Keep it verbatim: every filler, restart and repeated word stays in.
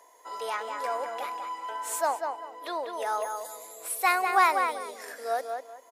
良有感，宋陆游。三万里河